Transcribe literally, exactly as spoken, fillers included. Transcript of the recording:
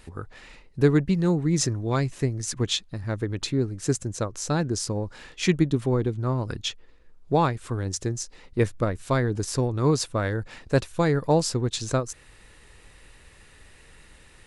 There would be no reason why things which have a material existence outside the soul should be devoid of knowledge. Why, for instance, if by fire the soul knows fire, that fire also which is outside